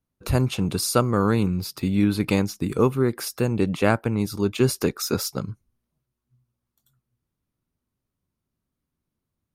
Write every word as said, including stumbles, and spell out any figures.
attention to submarines to use against the overextended Japanese logistics system.